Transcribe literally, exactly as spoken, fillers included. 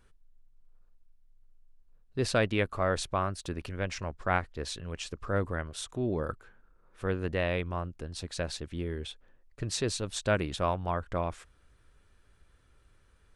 This idea corresponds to the conventional practice in which the program of schoolwork, for the day, month, and successive years, consists of studies all marked off